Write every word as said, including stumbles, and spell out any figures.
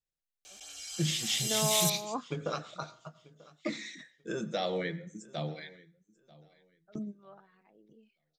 No, Está bueno, está bueno. ay.